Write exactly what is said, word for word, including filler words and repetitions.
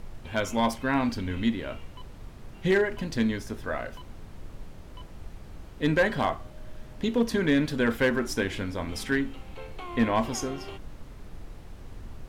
has lost ground to new media. Here it continues to thrive. In Bangkok, people tune in to their favorite stations on the street, in offices,